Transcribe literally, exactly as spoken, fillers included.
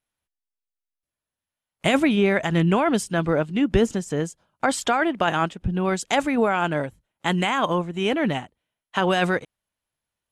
Every year, an enormous number of new businesses are started by entrepreneurs everywhere on Earth, and now over the internet. However,